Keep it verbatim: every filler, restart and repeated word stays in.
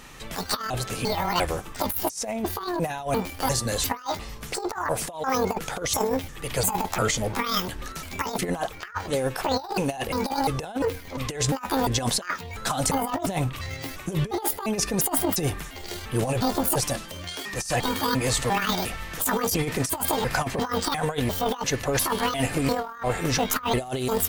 or whatever. It's the same thing now in business, right? People are following the person because of the personal brand. But if you're not out there creating that and getting it done, there's nothing that jumps out. Content is everything. The biggest thing is consistency. You want to be consistent. The second thing is variety. So once you're consistent, you're comfortable on camera, you figure out your personal brand, who you are, who's your target audience,